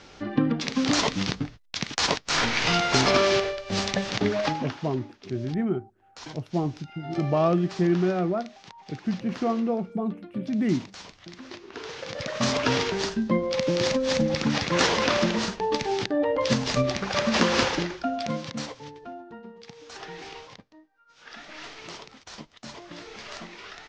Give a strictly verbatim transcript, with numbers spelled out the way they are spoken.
Osmanlı Türkçesi değil mi? Osmanlı Türkçesinde bazı kelimeler var. E, Türkçe şu anda Osmanlı Türkçesi değil.